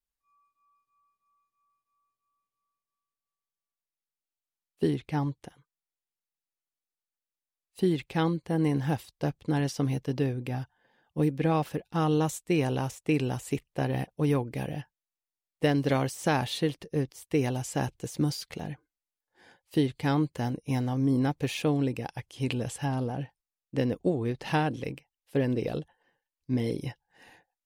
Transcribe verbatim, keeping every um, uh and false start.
Fyrkanten. Fyrkanten är en höftöppnare som heter duga och är bra för alla stela stillasittare och joggare. Den drar särskilt ut stela sätesmuskler. Fyrkanten är en av mina personliga akilleshälar. Den är outhärdlig för en del, mig.